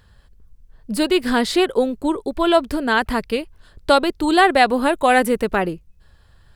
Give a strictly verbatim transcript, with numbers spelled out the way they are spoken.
যদি ঘাসের অঙ্কুর উপলব্ধ না থাকে, তবে তুলার ব্যবহার করা যেতে পারে।